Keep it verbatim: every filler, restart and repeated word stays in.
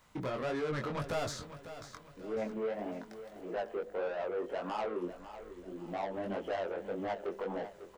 Para Radio M, ¿cómo estás? Bien, bien, gracias por haber llamado y, y más o menos ya reseñaste cómo,